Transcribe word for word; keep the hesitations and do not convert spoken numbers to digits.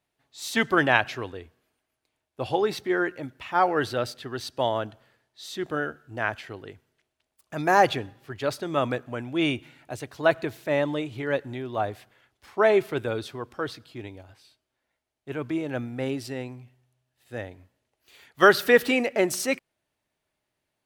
supernaturally. The Holy Spirit empowers us to respond supernaturally. Imagine for just a moment when we, as a collective family here at New Life, pray for those who are persecuting us. It'll be an amazing thing. Verse fifteen and sixteen.